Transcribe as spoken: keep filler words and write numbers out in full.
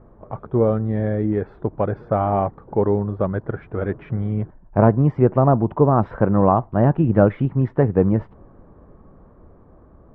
Aktuálně je sto padesát korun za metr čtvereční. Radní Světlana Budková shrnula, na jakých dalších místech ve městě